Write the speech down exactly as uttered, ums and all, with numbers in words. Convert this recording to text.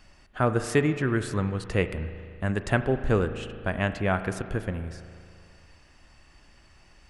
How the city Jerusalem was taken, and the temple pillaged by Antiochus Epiphanes.